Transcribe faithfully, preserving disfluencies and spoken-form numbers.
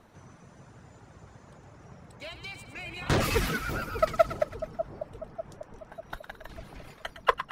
Get this maniac!